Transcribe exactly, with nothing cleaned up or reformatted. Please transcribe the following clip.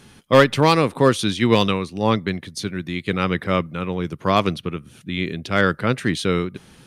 All right, Toronto, of course, as you well know, has long been considered the economic hub, not only of the province, but of the entire country. So